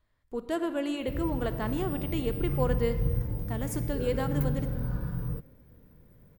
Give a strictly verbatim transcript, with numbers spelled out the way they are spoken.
புத்தக வெளியீடுக்கு உங்களை தனியா விட்டுட்டு எப்படி போறது? தலை சுத்தல் ஏதாவது வந்துடு.